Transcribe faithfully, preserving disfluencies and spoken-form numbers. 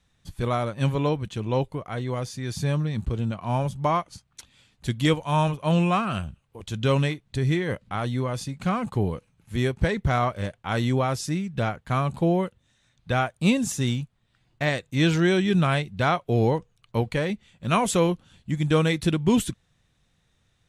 Fill out an envelope at your local I U I C assembly and put in the alms box. To give alms online or to donate to here, I U I C Concord, via PayPal at I U I C dot concord dot N C at Israel Unite dot org, okay? And also, you can donate to the Booster